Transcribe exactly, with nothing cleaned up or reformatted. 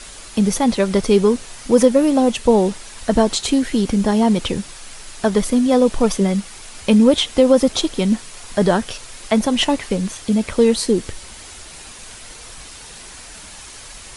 In the center of the table was a very large bowl, about two feet in diameter, of the same yellow porcelain, in which there was a chicken, a duck, and some shark fins in a clear soup.